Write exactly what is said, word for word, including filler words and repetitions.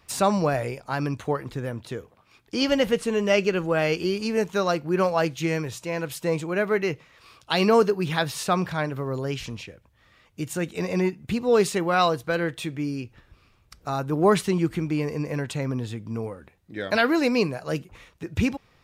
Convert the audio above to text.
some way I'm important to them too. Even if it's in a negative way, even if they're like, we don't like Jim, his stand-up stinks, or whatever it is, I know that we have some kind of a relationship. It's like, and, and it, people always say, well, it's better to be, uh, the worst thing you can be in, in entertainment is ignored. Yeah. And I really mean that. Like, the people